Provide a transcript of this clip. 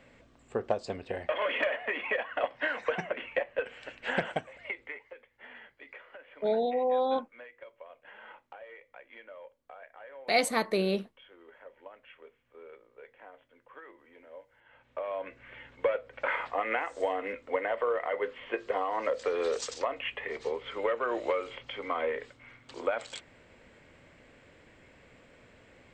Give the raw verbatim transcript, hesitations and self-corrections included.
for Pet Sematary. Oh yeah, yeah. Well, yes, they did, because when oh. I had makeup on, I, I you know, I, I always wanted to have lunch with the, the cast and crew, you know. Um, but on that one, whenever I would sit down at the lunch tables, whoever was to my left